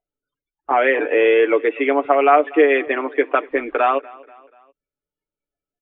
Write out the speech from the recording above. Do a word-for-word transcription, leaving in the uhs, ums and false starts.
A ver, eh, lo que sí que hemos hablado es que tenemos que estar centrados